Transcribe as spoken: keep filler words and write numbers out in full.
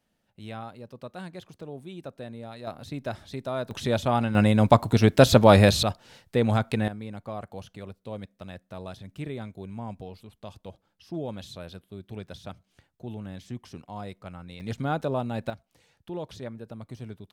Ja, ja tota, tähän keskusteluun viitaten ja, ja siitä, siitä ajatuksia saaneena, niin on pakko kysyä tässä vaiheessa. Teemu Häkkinen ja Miina Kaarkoski olette toimittaneet tällaisen kirjan kuin Maanpuolustustahto Suomessa, ja se tuli, tuli tässä kuluneen syksyn aikana. Niin jos me ajatellaan näitä tuloksia, mitä tämä kyselytutkimus